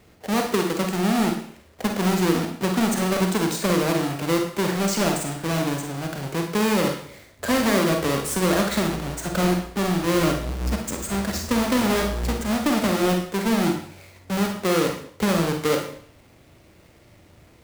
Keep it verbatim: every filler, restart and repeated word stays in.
困っていた時に コップにじゅうろく に参加できる機会があるんだけどっていう話がそのフライデーズの中に出て、海外だとすごいアクションとかも盛んなので、ちょっと参加してみたいな、ちょっと見てみたいなっていうふうに思って手を挙げて